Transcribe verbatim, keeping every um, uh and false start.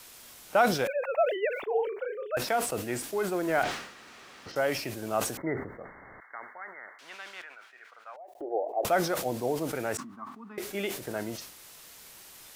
Также начаться для использования окружающие двенадцать месяцев. Компания не намерена перепродавать его, а также он должен приносить доходы или экономические.